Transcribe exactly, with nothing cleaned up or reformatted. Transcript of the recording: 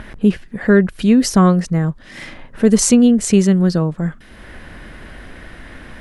He heard few songs now, for the singing season was over.